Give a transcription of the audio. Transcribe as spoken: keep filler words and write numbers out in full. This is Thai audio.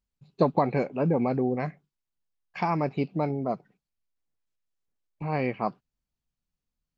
จบก่อนเถอะแล้วเดี๋ยวมาดูนะข้ามอาทิตย์มันแบบใช่ครับ